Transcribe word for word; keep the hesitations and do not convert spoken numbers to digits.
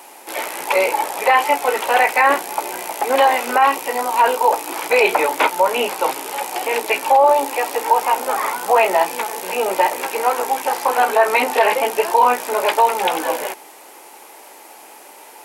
Eh, gracias por estar acá y una vez más tenemos algo bello, bonito, gente joven que hace cosas buenas, lindas y que no le gusta solamente a la gente joven sino que a todo el mundo.